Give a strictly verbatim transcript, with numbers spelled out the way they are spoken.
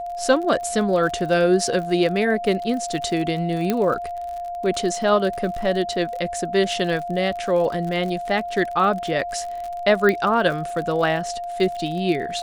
somewhat similar to those of the American Institute in New York, which has held a competitive exhibition of natural and manufactured objects every autumn for the last fifty years.